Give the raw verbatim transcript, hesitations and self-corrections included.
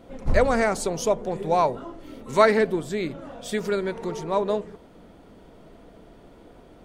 É uma reação só pontual? Vai reduzir se o enfrentamento continuar ou não?